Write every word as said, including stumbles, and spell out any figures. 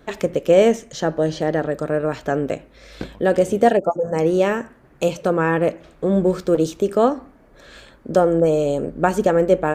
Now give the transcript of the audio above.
que te quedes ya podés llegar a recorrer bastante. Lo que sí te recomendaría es tomar un bus turístico donde básicamente pagas